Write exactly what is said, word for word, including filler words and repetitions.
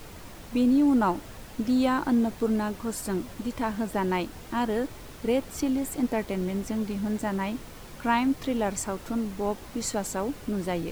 बेनि उनाव दीया अन्नपुर्णा घ'षजों दिथा होजानाय आरो रेड चिलीज एन्टारटेनमेन्टजों दिहुनजानाय क्राइम थ्रिलार सावथुन बब बिस्वासआव नुजायो।